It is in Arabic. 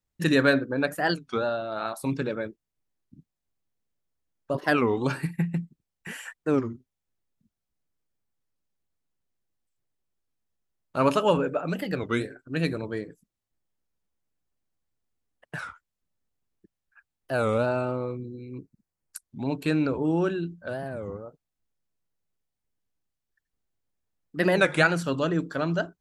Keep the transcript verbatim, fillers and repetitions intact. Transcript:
اليابان بما انك سألت آه، عاصمة اليابان. طب حلو والله. دوري. انا بتلخبط بقى، امريكا الجنوبية، امريكا الجنوبية. آم، ممكن نقول آه، بما انك يعني صيدلي والكلام ده،